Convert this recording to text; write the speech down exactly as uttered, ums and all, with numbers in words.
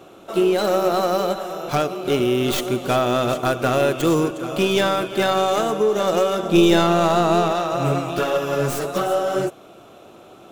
किया हक इश्क का अदा जो किया क्या बुरा किया। मुमताज़